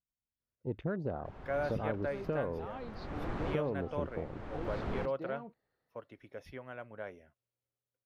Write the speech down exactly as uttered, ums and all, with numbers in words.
It turns out Cada that I cierta was so, distancia, subía so una torre o cualquier otra fortificación a la muralla.